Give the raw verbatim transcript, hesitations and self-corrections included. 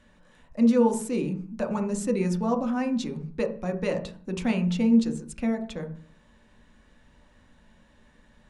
And you will see that when the city is well behind you, bit by bit, the train changes its character.